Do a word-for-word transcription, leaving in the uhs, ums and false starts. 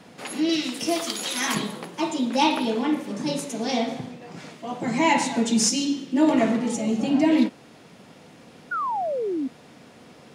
Mmm, Cookie County. I think that'd be a wonderful place to live. Well, perhaps, but you see, no one ever gets anything done.